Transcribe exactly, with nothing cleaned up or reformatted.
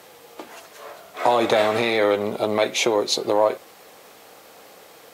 eye down here and, and make sure it's at the right